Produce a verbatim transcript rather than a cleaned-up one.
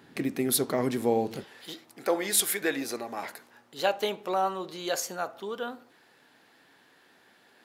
que ele tenha o seu carro de volta. Então isso fideliza na marca. Já tem plano de assinatura?